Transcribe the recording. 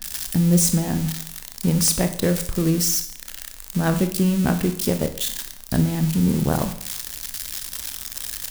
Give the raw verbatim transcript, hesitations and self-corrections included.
And this man, the inspector of police, Mavrodim Abrykievich, a man he knew well.